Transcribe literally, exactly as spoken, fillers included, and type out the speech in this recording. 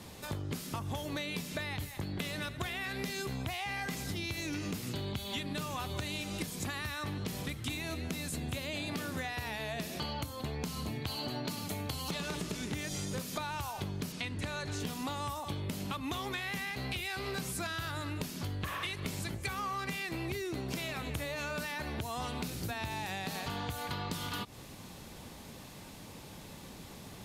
a homemade bat, and a brand new pair of shoes. You know, I think it's time to give this game a ride. Just to hit the ball and touch them all, a moment in the sun. It's a gone and you can't tell that one goodbye.